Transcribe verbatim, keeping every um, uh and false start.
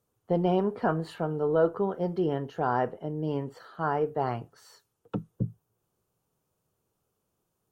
The name comes from the local Indian tribe and means "high banks".